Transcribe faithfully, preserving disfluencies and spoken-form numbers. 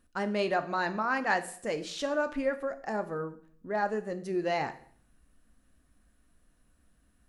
I made up my mind I'd stay shut up here forever rather than do that.